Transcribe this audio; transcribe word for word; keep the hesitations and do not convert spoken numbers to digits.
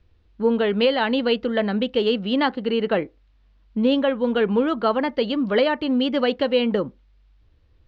உங்கள் மேல் அணி வைத்துள்ள நம்பிக்கையை வீணாக்குகிறீர்கள். நீங்கள் உங்கள் முழு கவனத்தையும் விளையாட்டின் மீது வைக்க வேண்டும்.